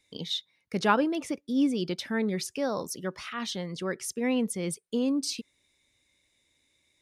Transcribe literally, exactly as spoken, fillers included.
niche. Kajabi makes it easy to turn your skills, your passions, your experiences into